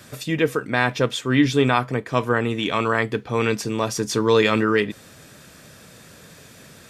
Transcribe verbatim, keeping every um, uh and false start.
a few different matchups. We're usually not going to cover any of the unranked opponents unless it's a really underrated